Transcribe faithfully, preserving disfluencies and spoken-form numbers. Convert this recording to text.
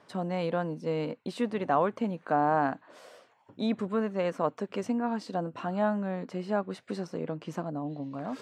전에 이런 이제 이슈들이 나올 테니까 이 부분에 대해서 어떻게 생각하시라는 방향을 제시하고 싶으셔서 이런 기사가 나온 건가요?